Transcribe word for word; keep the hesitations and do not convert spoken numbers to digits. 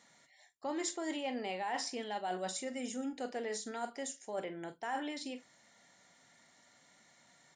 Com es podrien negar si en l'avaluació de juny totes les notes foren notables i excel·lents?